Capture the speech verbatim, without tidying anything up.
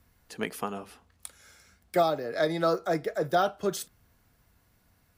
to make fun of. Got it. And, you know, I, that puts